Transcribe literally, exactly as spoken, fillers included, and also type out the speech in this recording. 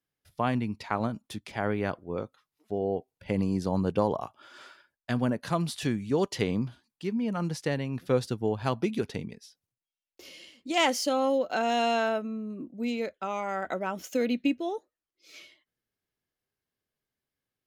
finding talent to carry out work for pennies on the dollar. And when it comes to your team, give me an understanding, first of all, how big your team is. Yeah, so um, we are around thirty people.